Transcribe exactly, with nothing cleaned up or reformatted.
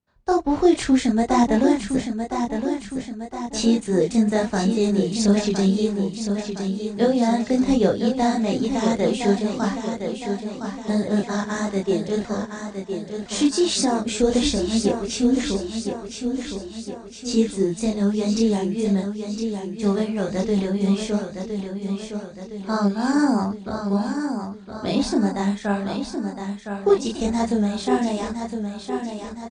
倒不会出什么大的乱子。妻子正在房间里收拾着衣服，刘源跟他有一搭没一搭的说着话，嗯嗯啊啊的点着头，实际上说的什么也不清楚。妻子见刘源这样郁闷，就温柔的对刘源说：“好了，老公，没什么大事儿，没什么大事儿，过几天他就没事了呀，他就没事了呀。”